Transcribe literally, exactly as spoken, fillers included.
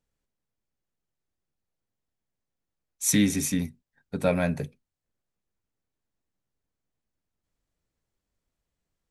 Sí, sí, sí, totalmente.